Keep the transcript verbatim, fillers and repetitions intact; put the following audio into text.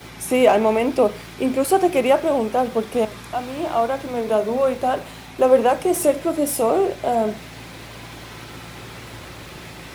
Sí, al momento. Incluso te quería preguntar, porque a mí, ahora que me gradúo y tal, la verdad que ser profesor, eh,